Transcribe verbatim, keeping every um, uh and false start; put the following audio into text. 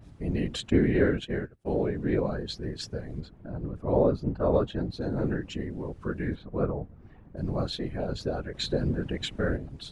He needs two years here to fully realize these things, and with all his intelligence and energy will produce little unless he has that extended experience.